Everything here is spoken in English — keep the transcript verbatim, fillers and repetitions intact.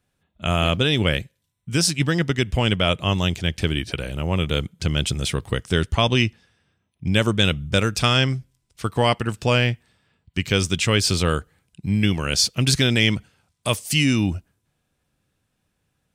Uh, but anyway, this you bring up a good point about online connectivity today, and I wanted to, to mention this real quick. There's probably never been a better time for cooperative play because the choices are numerous. I'm just going to name a few